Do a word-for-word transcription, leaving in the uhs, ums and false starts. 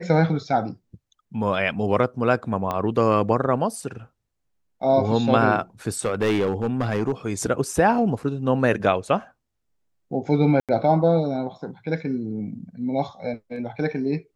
هيكسب هياخد الساعه دي. م- يعني مباراة ملاكمة معروضة بره مصر، اه في وهم السعوديه. في السعودية، وهم هيروحوا يسرقوا الساعة، والمفروض ان هم يرجعوا، صح؟ ومفروض هم يرجعوا طبعا بقى. انا بحكي بحكي لك ال- الملخ يعني بحكي لك الايه